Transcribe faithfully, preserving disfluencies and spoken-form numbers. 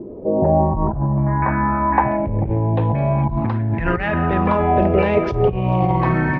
And wrap him up in black skin.